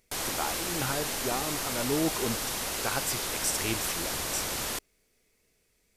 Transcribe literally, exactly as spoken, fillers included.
dreieinhalb Jahren analog und da hat sich extrem viel angezogen.